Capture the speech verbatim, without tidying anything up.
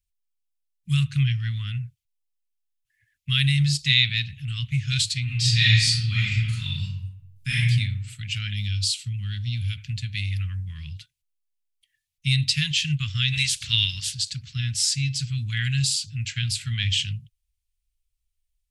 Welcome, everyone. My name is David, and I'll be hosting today's Awaken Call. Thank you for joining us from wherever you happen to be in our world. The intention behind these calls is to plant seeds of awareness and transformation.